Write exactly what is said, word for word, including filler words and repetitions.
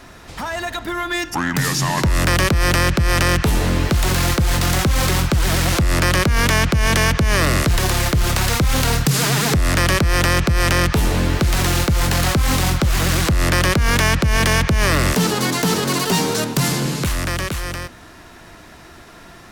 High like a pyramid. Bring me a sound.